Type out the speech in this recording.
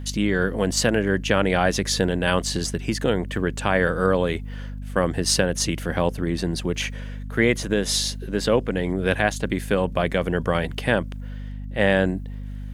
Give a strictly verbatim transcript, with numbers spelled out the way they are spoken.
This year, when Senator Johnny Isakson announces that he's going to retire early from his Senate seat for health reasons, which creates this this opening that has to be filled by Governor Brian Kemp. And